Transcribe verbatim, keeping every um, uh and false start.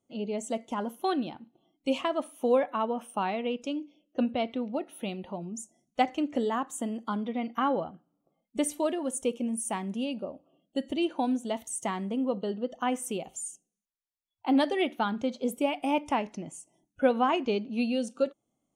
areas like California, they have a four-hour fire rating compared to wood-framed homes that can collapse in under an hour. This photo was taken in San Diego. The three homes left standing were built with I C Fs. Another advantage is their air tightness, provided you use good